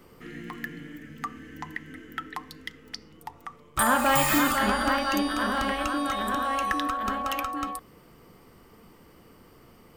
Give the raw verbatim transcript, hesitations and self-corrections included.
Arbeiten, arbeiten, arbeiten, arbeiten, arbeiten.